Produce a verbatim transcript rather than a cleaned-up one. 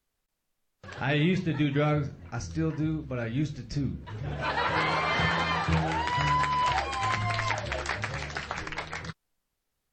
I used to do drugs. I still do, but I used to too.